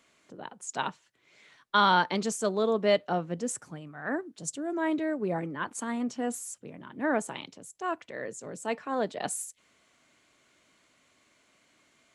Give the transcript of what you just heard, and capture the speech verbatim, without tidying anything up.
to that stuff. Uh, and just a little bit of a disclaimer, just a reminder, we are not scientists. We are not neuroscientists, doctors, or psychologists.